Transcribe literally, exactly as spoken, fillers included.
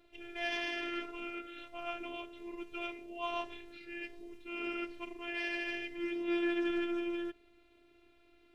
J'écoute frémir